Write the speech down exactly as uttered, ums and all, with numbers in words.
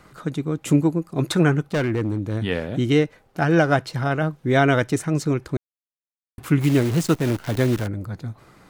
커지고 중국은 엄청난 흑자를 냈는데 예. 이게 달러가치 하락, 위안화가치 상승을 통해 불균형이 해소되는 과정이라는 거죠.